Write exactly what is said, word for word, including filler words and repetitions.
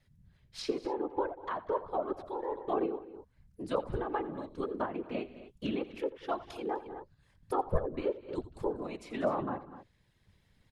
সেটার উপর এত খরচ করার পরেও যখন আমার নতুন বাড়িতে ইলেকট্রিক শক খেলাম তখন বেশ দুঃখ হয়েছিল আমার।